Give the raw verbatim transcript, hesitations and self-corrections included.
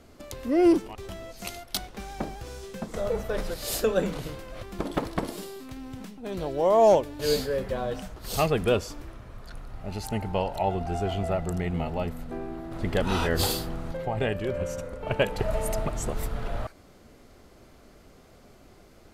Mm. Sound effects are killing me. What in the world? Doing great, guys. Sounds like this. I just think about all the decisions I've ever made in my life to get me here. Why did I do this? Why did I do this to myself?